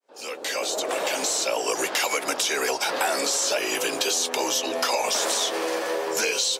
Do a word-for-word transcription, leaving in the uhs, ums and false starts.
The customer can sell the recovered material and save in disposal costs. This